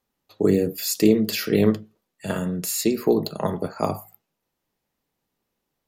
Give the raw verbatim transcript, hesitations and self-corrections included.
with steamed shrimp and seafood on the half.